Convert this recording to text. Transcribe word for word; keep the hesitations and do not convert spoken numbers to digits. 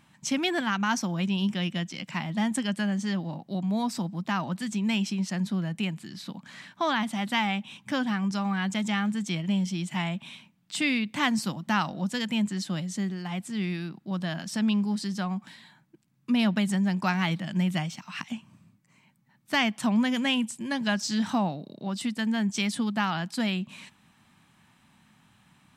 前面的喇叭锁我一定一个一个解开，但这个真的是我我摸索不到我自己内心深处的电子锁，后来才在课堂中啊，再加上自己的练习，才去探索到我这个电子锁也是来自于我的生命故事中没有被真正关爱的内在小孩。在从那个那那个之后，我去真正接触到了最